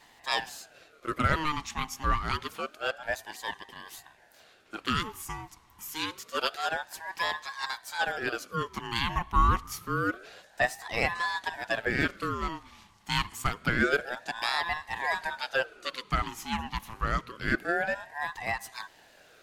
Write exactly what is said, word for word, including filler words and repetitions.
Tabs. Programmmanagement neu eingeführt werden muss, muss ein begrüßen. Ergänzend sieht die Regierung zudem die Initiierung ihres Unternehmerboards vor, das die Anliegen und Erwartungen der sektoren Unternehmen rund um die Digitalisierung der Verwaltung abholen und als